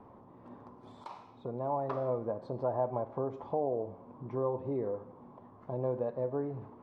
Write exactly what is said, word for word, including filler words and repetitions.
So now I know that since I have my first hole drilled here, I know that every